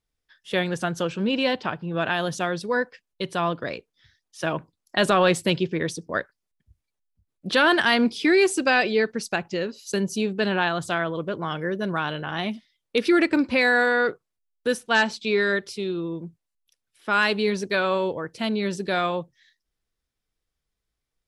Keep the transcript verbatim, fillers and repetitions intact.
sharing this on social media, talking about Isla Sarr's work. It's all great. So as always, thank you for your support. John, I'm curious about your perspective, since you've been at Isla Sarr a little bit longer than Ron and I. If you were to compare this last year to five years ago or ten years ago,